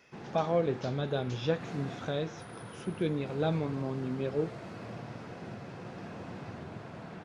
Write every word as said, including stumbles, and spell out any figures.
La parole est à Madame Jacqueline Fraysse, pour soutenir l'amendement numéro